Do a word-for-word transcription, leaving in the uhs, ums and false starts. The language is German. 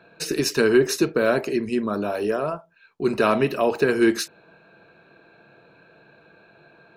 ist der höchste Berg im Himalaya und damit auch der höchste